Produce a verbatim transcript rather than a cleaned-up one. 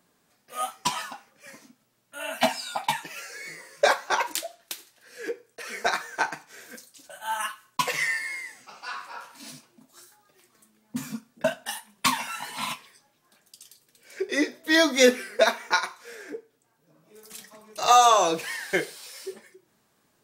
He's puking. Oh.